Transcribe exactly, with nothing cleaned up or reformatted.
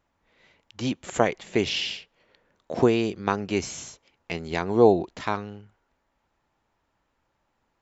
Deep Fried Fish Kueh Manggis and Yang Rou Tang